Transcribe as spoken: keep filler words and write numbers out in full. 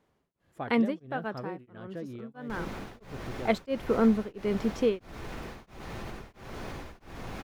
Ein sichtbarer Teil von uns ist unser Name. Er steht für unsere Identität.